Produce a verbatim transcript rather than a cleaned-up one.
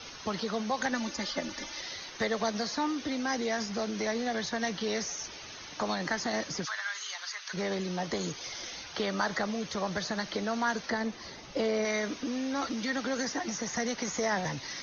porque convocan a mucha gente. Pero cuando son primarias donde hay una persona que es, como en el caso de, si fueran hoy día, ¿no es cierto?, que Evelyn Matei, que marca mucho con personas que no marcan, eh, no, yo no creo que sea necesario que se hagan.